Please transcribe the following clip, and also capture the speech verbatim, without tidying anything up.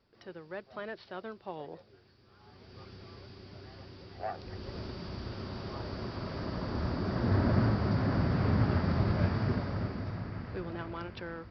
to the red planet's southern pole. We will now monitor